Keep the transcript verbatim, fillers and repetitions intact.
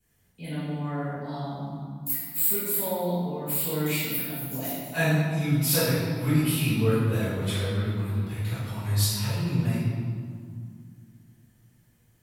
in a more um, fruitful or flourishing kind of way. And you said a really key word there, which I really wanted to pick up on, is how do we make